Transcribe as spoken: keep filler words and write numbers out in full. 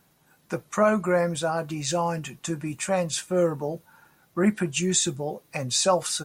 The programs are designed to be transferable, reproducible, and self-sufficient.